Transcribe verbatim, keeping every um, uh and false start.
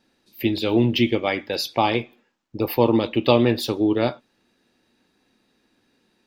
fins a un gigabyte d'espai de forma totalment segura.